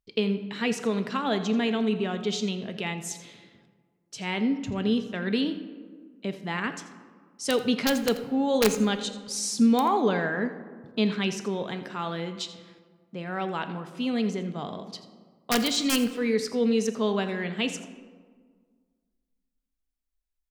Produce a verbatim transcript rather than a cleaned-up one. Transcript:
in high school and college, you might only be auditioning against ten, twenty, thirty, if that. So because the pool is much smaller in high school and college, there are a lot more feelings involved. Auditioning for your school musical, whether in high school